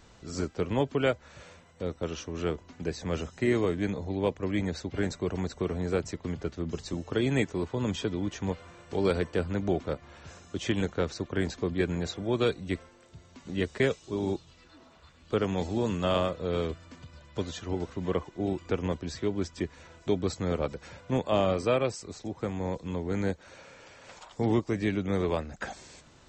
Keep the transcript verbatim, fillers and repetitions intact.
з Тернополя. Каже, що вже десь в межах Києва. Він голова правління Всеукраїнської громадської організації «Комітет виборців України». І телефоном ще долучимо Олега Тягнебока, очільника Всеукраїнського об'єднання «Свобода», яке перемогло на позачергових виборах у Тернопільській області до обласної ради. Ну, а зараз слухаємо новини у викладі Людмили Ванник.